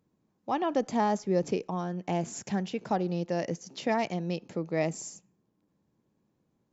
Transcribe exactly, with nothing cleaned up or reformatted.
One of the tasks we'll take on as country coordinator is to try and make progress